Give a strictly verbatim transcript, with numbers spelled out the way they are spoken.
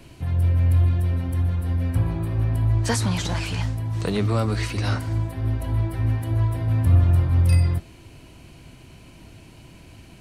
Zasłoń jeszcze na chwilę. To nie byłaby chwila.